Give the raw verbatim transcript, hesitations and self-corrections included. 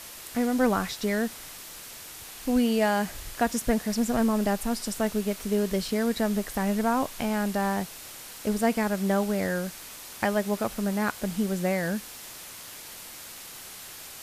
I remember last year we uh, got to spend Christmas at my mom and dad's house just like we get to do this year, which I'm excited about. And uh, it was like out of nowhere. I like woke up from a nap and he was there.